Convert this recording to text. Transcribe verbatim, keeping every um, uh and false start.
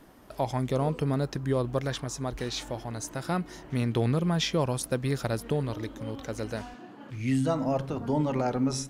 Ohangaron tumani tibbiyot birlashmasi markaziy shifoxonasida ham men donorman shiori ostida beg'araz donorlik kuni o'tkazildi. yuzdan ortiq donorlarimiz